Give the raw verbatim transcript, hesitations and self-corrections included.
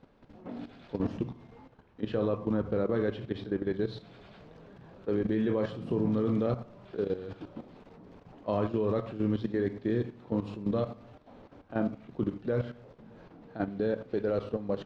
konuştuk. İnşallah bunu hep beraber gerçekleştirebileceğiz. Tabii belli başlı sorunların da e, acil olarak çözülmesi gerektiği konusunda hem kulüpler hem de federasyon başkanı